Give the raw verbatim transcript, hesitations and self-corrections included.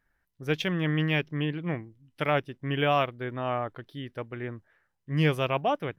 Зачем мне менять, ну, тратить миллиарды на какие-то, блин, не зарабатывать?